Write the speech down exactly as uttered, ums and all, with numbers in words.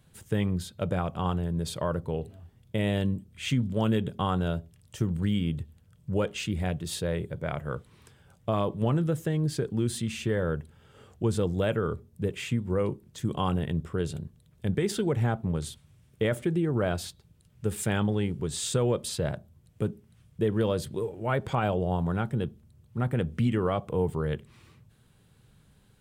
things about Anna in this article, and she wanted Anna to read what she had to say about her. Uh, one of the things that Lucy shared was a letter that she wrote to Anna in prison. And basically what happened was, after the arrest, the family was so upset, but they realized, well, why pile on? We're not going to we're not going to beat her up over it.